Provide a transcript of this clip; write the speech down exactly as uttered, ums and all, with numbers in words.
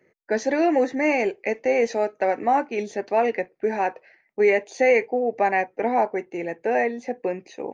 Kas rõõmus meel, et ees ootavad maagilised valged pühad või et see kuu paneb rahakotile tõelise põntsu?